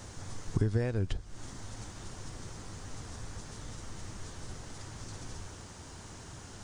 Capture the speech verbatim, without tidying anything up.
Revealed.